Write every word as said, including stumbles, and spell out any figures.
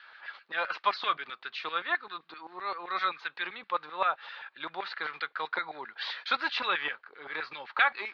способен этот человек. Уроженца Перми подвела любовь, скажем так, к алкоголю. Что за человек, Грязнов? Как,